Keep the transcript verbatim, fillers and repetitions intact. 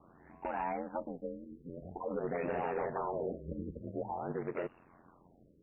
后来他就跟对对对对对，好像就是跟